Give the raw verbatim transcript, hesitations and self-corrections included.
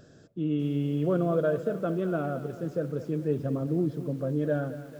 Y bueno, agradecer también la presencia del presidente de Yamandú y su compañera